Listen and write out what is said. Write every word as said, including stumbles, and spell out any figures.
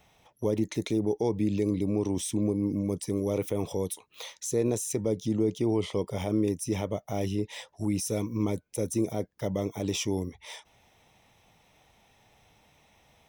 wa ditletlebo o bileng le morusu motseng wa Rifenkgotso. Sena se bakilwe ke ho hloka ha metsi ha baahi ho isa matsatsing a ka bang a leshome.